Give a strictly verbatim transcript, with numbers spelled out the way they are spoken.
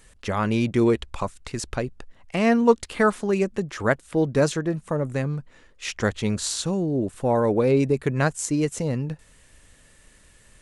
Johnny Dooit puffed his pipe and looked carefully at the dreadful desert in front of them, stretching so far away they could not see its end.